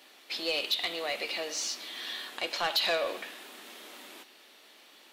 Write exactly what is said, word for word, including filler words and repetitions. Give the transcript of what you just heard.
pH anyway, because I plateaued.